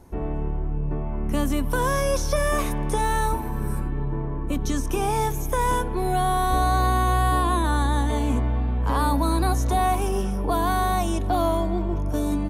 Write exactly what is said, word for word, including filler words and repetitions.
Cause if I shut down, it just gives them right. I wanna stay wide open.